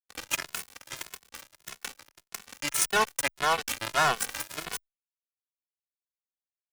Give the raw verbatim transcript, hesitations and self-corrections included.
It's still technology allows.